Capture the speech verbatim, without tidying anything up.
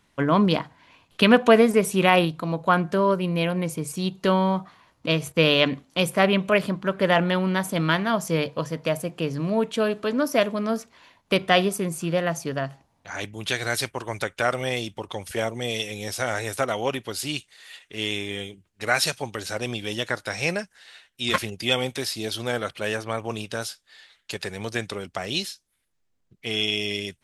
Colombia. ¿Qué me puedes decir ahí? ¿Como cuánto dinero necesito? Este, ¿está bien, por ejemplo, quedarme una semana o se, o se te hace que es mucho? Y pues no sé, algunos detalles en sí de la ciudad. Ay, muchas gracias por contactarme y por confiarme en esa, en esta labor. Y pues sí, eh, gracias por pensar en mi bella Cartagena. Y definitivamente sí es una de las playas más bonitas que tenemos dentro del país. Eh,